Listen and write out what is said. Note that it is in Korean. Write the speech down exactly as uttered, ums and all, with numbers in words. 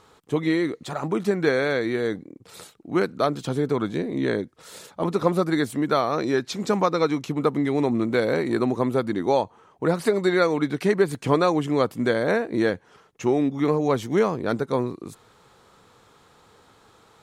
저기 잘 안 보일 텐데 예, 왜 나한테 자세히다 그러지? 예, 아무튼 감사드리겠습니다. 예, 칭찬 받아가지고 기분 나쁜 경우는 없는데 예, 너무 감사드리고 우리 학생들이랑 우리 케이비에스 견학 오신 것 같은데 예, 좋은 구경하고 가시고요. 예, 안타까운